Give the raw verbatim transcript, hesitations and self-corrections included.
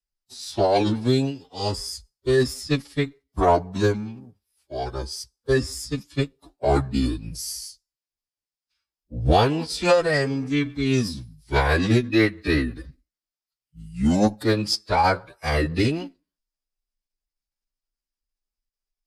solving a specific problem for a specific audience. Once your M V P is validated, you can start adding